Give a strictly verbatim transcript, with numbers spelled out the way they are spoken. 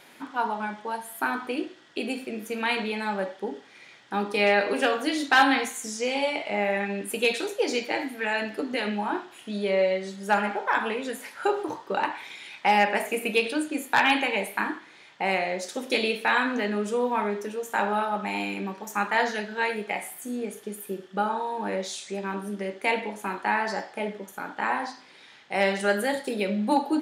pour avoir un poids santé et définitivement être bien dans votre peau. Donc euh, aujourd'hui, je parle d'un sujet, euh, c'est quelque chose que j'ai fait il y a une couple de mois, puis euh, je vous en ai pas parlé, je sais pas pourquoi, euh, parce que c'est quelque chose qui est super intéressant. Euh, je trouve que les femmes de nos jours, on veut toujours savoir, ben, mon pourcentage de gras il est assis, est-ce que c'est bon, euh, je suis rendue de tel pourcentage à tel pourcentage. Euh, je dois dire qu'il y a beaucoup